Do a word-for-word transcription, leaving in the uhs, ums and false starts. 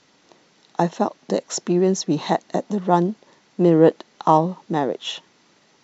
I felt the experience we had at the run mirrored our marriage